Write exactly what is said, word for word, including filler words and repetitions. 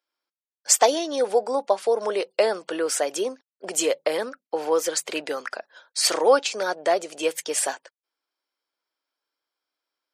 Стояние в углу по формуле эн плюс один, где эн – возраст ребенка. Срочно отдать в детский сад.